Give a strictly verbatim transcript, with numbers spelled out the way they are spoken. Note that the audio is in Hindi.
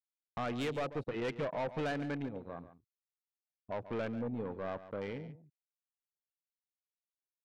हाँ ये बात तो सही है कि ऑफलाइन में नहीं होगा, ऑफलाइन में नहीं होगा आपका ये।